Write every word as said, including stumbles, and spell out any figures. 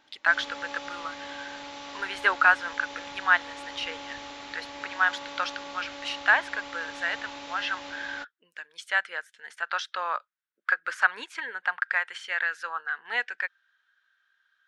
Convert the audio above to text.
так, чтобы это было... Мы везде указываем как бы минимальное значение. То есть мы понимаем, что то, что мы можем посчитать, как бы за это мы можем там, нести ответственность. А то, что как бы сомнительно, там какая-то серая зона, мы это как